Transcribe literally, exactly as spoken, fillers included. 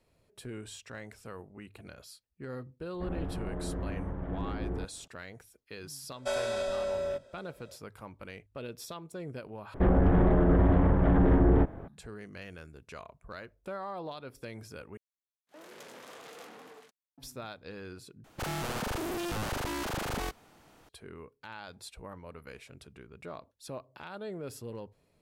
to strength or weakness. Your ability to explain why this strength is something that not only benefits the company, but it's something that will help to remain in the job, right? There are a lot of things that we that is to adds to our motivation to do the job. So adding this little